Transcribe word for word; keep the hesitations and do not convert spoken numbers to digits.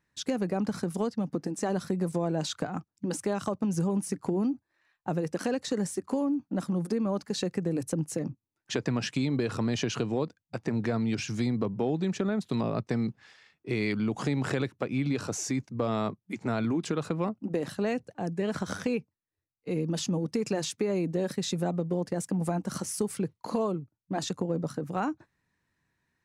להשקיע, וגם את החברות עם הפוטנציאל הכי גבוה להשקעה. אני מזכירה לך עוד פעם, זה הון סיכון, אבל את החלק של הסיכון, אנחנו עובדים מאוד קשה כדי לצמצם. כשאתם משקיעים בחמש, שש חברות, אתם גם יושבים בבורדים שלהם? זאת אומרת, אתם אה, לוקחים חלק פעיל יחסית בהתנהלות של החברה? בהחלט, הדרך הכי אה, משמעותית להשפיע היא דרך ישיבה בבורד, כי אז כמובן אתה חשוף לכל מה שקורה בחברה,